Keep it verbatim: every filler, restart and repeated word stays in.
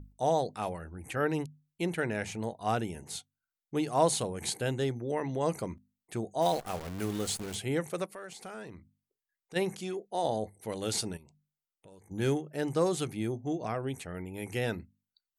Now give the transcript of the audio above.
all our returning international audience. We also extend a warm welcome to all our new listeners here for the first time. Thank you all for listening, both new and those of you who are returning again.